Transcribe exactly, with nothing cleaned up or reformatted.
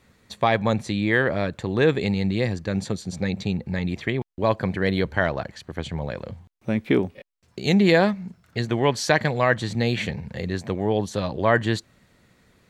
It's five months a year uh, to live in India, has done so since nineteen ninety-three. Welcome to Radio Parallax, Professor Mulelu. Thank you. India is the world's second largest nation. It is the world's uh, largest